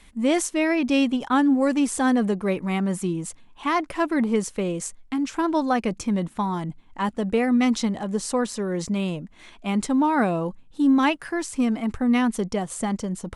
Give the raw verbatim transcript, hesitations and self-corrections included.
This very day the unworthy son of the great Ramesses had covered his face and trembled like a timid fawn at the bare mention of the sorcerer's name, and tomorrow he might curse him and pronounce a death sentence upon him.